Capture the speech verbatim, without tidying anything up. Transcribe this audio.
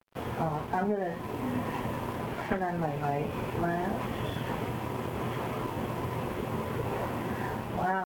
Uh, I'm going to turn on my light lamp. Wow.